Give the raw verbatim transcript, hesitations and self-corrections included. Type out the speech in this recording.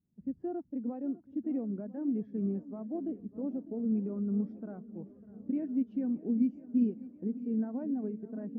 Офицеров приговорен к четырем годам лишения свободы и тоже полумиллионному штрафу. Прежде чем увезти Алексея Навального и Петра